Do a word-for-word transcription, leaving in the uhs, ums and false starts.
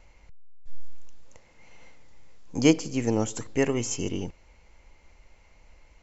дети девяностых первые серии